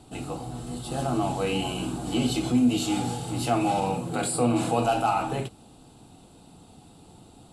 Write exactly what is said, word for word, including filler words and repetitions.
C'erano quei dieci quindici diciamo, persone un po' datate